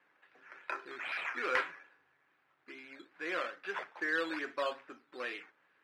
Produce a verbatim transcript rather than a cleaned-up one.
They should be, they are just barely above the blade.